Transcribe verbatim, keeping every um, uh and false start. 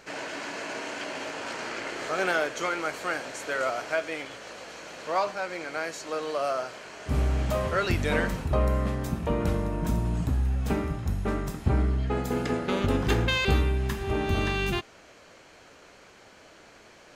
I'm gonna join my friends. They're uh, having, we're all having a nice little uh, early dinner.